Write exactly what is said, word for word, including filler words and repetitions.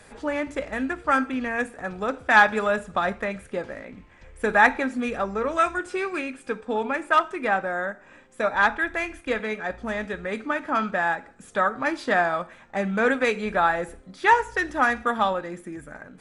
Plan to end the frumpiness and look fabulous by Thanksgiving. So that gives me a little over two weeks to pull myself together. So after Thanksgiving, I plan to make my comeback, start my show, and motivate you guys just in time for holiday season.